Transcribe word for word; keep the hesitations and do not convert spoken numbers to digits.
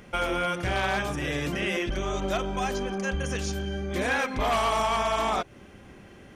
ከሴቴቱ ገባች ምትቀድስሽ ገባ